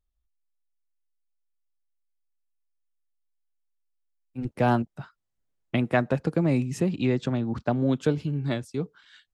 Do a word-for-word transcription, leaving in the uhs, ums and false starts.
Me encanta. Me encanta esto que me dices y de hecho me gusta mucho el gimnasio.